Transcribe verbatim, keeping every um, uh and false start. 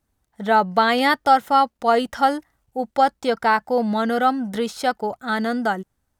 र बायाँतर्फ पैथल उपत्यकाको मनोरम दृश्यको आनन्द